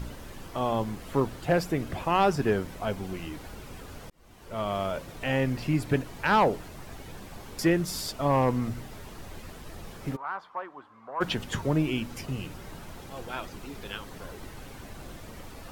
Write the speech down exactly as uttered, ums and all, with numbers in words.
um, for testing positive, I believe. Uh, and he's been out since um, his last fight was March of twenty eighteen. Oh wow, so he's been out for